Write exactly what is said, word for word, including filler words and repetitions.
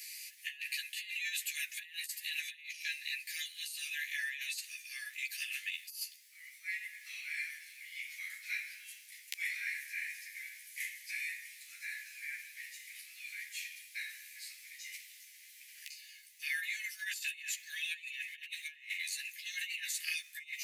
and it continues to advance innovation in countless other areas of our economies. Our university is growing in many ways, including its outreach